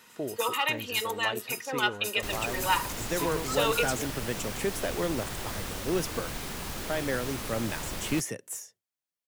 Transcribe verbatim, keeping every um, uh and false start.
force. Go ahead and handle them, pick them up, and get them to relax. There were so one thousand provincial troops that were left behind in Lewisburg, primarily from Massachusetts.